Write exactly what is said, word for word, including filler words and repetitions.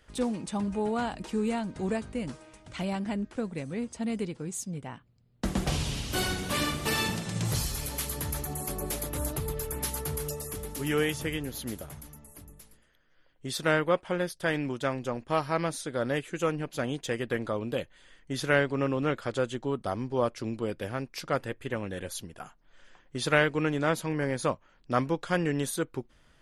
각종 정보와 교양, 오락 등 다양한 프로그램을 전해드리고 있습니다. 브이오에이 세계뉴스입니다. 이스라엘과 팔레스타인 무장정파 하마스 간의 휴전 협상이 재개된 가운데 이스라엘군은 오늘 가자지구 남부와 중부에 대한 추가 대피령을 내렸습니다. 이스라엘군은 이날 성명에서 남북 한 유니스 북